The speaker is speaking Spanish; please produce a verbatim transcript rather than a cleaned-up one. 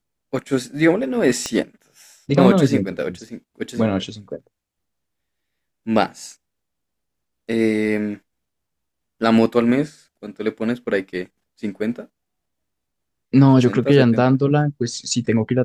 ocho, digámosle novecientos. No, Digamos ochocientos novecientos, cincuenta, listo. ochocientos Bueno, cincuenta. ochocientos cincuenta. Más. Em, la moto al mes, ¿cuánto le pones por ahí que? ¿cincuenta? No, yo creo ¿sesenta? que ya ¿setenta? andándola, pues si tengo que ir a